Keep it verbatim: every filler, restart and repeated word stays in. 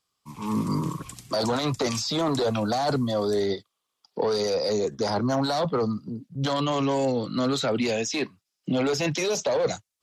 mmm, alguna intención de anularme o de, o de eh, dejarme a un lado, pero yo no lo, no lo sabría decir. No lo he sentido hasta ahora.